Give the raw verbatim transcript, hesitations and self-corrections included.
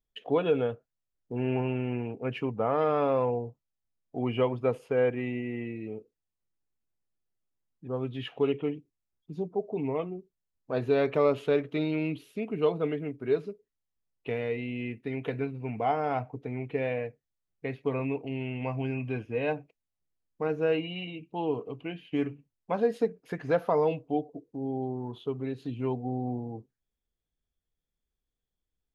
escolha, né? Um Until Dawn, os jogos da série. Jogos de escolha que eu fiz um pouco o nome, mas é aquela série que tem uns cinco jogos da mesma empresa, que é, e tem um que é dentro de um barco, tem um que é, que é explorando um- uma ruína no deserto. Mas aí, pô, eu prefiro. Mas aí, se você quiser falar um pouco o- sobre esse jogo